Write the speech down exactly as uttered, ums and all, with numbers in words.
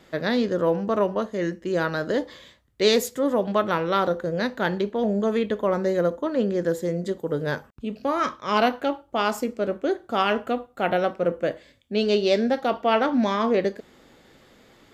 இது ரொம்ப ரொம்ப ஹெல்த்தியானது, டேஸ்ட்டும் ரொம்ப நல்லா இருக்குங்க. கண்டிப்பாக உங்கள் வீட்டு குழந்தைகளுக்கும் நீங்கள் இதை செஞ்சு கொடுங்க. இப்போ அரை கப் பாசிப்பருப்பு, கால் கப் கடலைப்பருப்பு, நீங்கள் எந்த கப்பால் மாவு எடுக்க